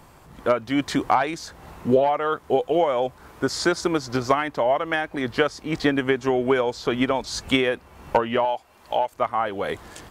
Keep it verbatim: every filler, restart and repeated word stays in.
uh, due to ice, water, or oil, the system is designed to automatically adjust each individual wheel so you don't skid or yaw off the highway.